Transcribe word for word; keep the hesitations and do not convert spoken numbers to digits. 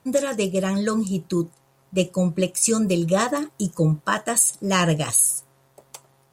Alondra de gran longitud, de complexión delgada y con patas largas.